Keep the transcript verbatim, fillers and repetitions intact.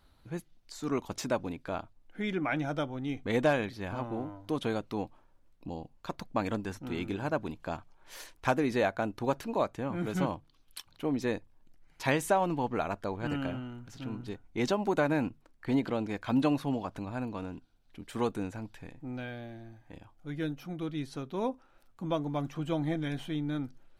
횟수를 거치다 보니까 회의를 많이 하다 보니 매달 이제 하고 어. 또 저희가 또 뭐 카톡방 이런 데서 또 음. 얘기를 하다 보니까 다들 이제 약간 도가 튼 것 같아요. 그래서 좀 이제 잘 싸우는 법을 알았다고 해야 될까요? 음. 그래서 좀 음. 이제 예전보다는 괜히 그런 게 감정 소모 같은 거 하는 거는 좀 줄어든 상태예요. 네. 의견 충돌이 있어도 금방금방 조정해낼 수 있는